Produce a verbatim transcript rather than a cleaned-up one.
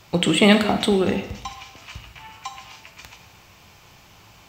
我主线就卡住了耶。